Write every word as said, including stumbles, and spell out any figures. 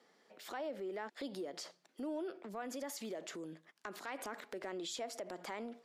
Freie Wähler regiert. Nun wollen sie das wieder tun. Am Freitag begannen die Chefs der Parteien